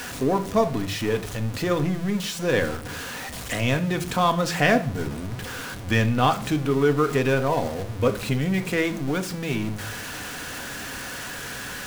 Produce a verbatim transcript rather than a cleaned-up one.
or publish it until he reached there. And if Thomas had moved, then not to deliver it at all, but communicate with me